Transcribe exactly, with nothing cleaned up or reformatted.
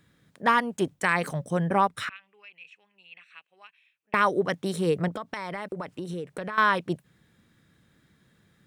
ด้านจิตใจของคนรอบข้างด้วยในช่วงนี้นะคะเพราะว่าดาวอุบัติเหตุมันก็แปลได้อุบัติเหตุก็ได้ปิด